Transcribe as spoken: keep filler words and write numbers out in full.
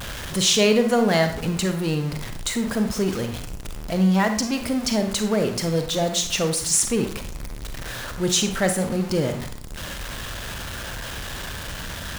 The shade of the lamp intervened too completely, and he had to be content to wait till the judge chose to speak, which he presently did.